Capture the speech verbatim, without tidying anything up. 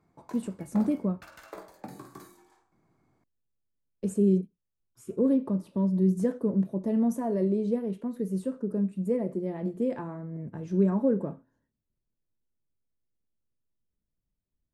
que sur ta santé, quoi. Et c'est c'est horrible quand tu penses de se dire qu'on prend tellement ça à la légère et je pense que c'est sûr que comme tu disais, la télé-réalité a, a joué un rôle, quoi.